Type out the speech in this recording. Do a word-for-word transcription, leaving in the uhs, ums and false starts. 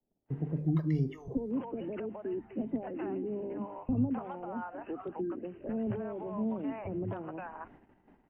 Patiño.ธรรมดาธรรมดา